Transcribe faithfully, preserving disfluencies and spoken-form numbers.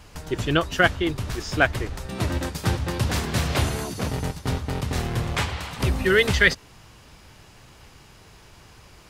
If you're not tracking, you're slacking. If you're interested